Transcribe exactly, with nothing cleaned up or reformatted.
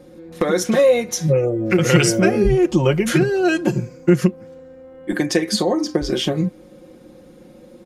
First mate. Uh, First mate, looking good. You can take Soren's position.